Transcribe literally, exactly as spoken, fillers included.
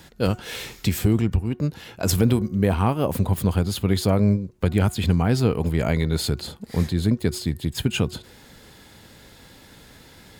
Ja, die Vögel brüten. Also wenn du mehr Haare auf dem Kopf noch hättest, würde ich sagen, bei dir hat sich eine Meise irgendwie eingenistet und die singt jetzt, die, die zwitschert.